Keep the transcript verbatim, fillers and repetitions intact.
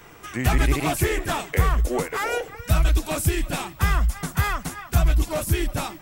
Dame tu cosita, el cuervo. Dame tu cosita, dame tu cosita.